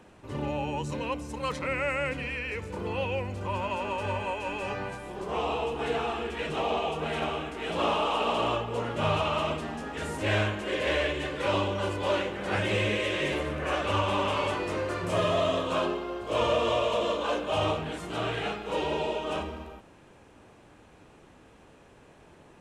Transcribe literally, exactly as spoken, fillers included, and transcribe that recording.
В грозном сражении фронта суровая, ледовая, мила бурда, бессмертный Ленин вел на злой границ врага. Голод, голод, доблестная Тула.